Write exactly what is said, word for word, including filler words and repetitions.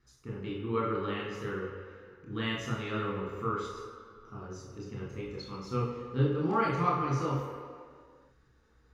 It's going to be whoever lands their lance on the other one first uh, is, is going to take this one. So the, the more I talk myself